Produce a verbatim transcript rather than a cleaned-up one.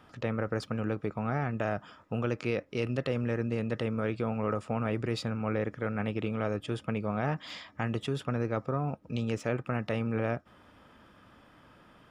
டைமரை ப்ரெஸ் பண்ணி உள்ளே போய்க்கோங்க. அண்ட் உங்களுக்கு எந்த டைம்லேருந்து எந்த டைம் வரைக்கும் உங்களோட ஃபோன் வைப்ரேஷன் மோடில் இருக்கிறன்னு நினைக்கிறீங்களோ அதை சூஸ் பண்ணிக்கோங்க. அண்டு சூஸ் பண்ணதுக்கப்புறம் நீங்கள் செலக்ட் பண்ண டைமில்